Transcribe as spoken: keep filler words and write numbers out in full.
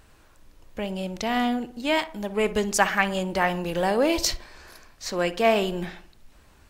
Bring him down, yeah, and the ribbons are hanging down below it. So again,